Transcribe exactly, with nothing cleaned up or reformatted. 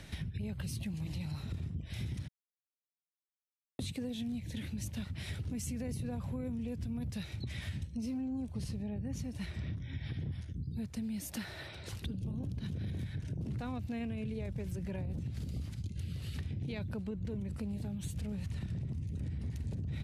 Я костюм одела. Даже в некоторых местах. Мы всегда сюда ходим летом это землянику собирать, да, Света? В это место. Тут болото. Там вот, наверное, Илья опять загорает. Якобы домик они там строят.